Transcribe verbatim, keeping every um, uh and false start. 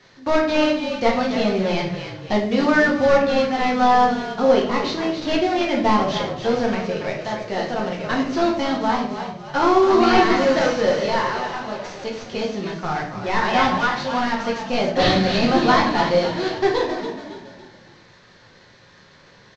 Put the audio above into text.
Board game, definitely Candyland. A newer board game that I love. Oh wait, actually, Candyland and Battleship. Those are my favorites. That's good. That's what I'm gonna go. I'm still a fan of Life. Oh, Life is so good. Yeah, I have like six kids in my car. Yeah, I don't actually want to have six kids, but in the game of Life, I did.